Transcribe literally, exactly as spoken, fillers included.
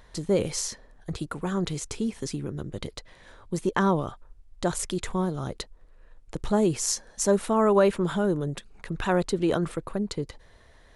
This, and he ground his teeth as he remembered it, was the hour, dusky twilight. The place, so far away from home and comparatively unfrequented.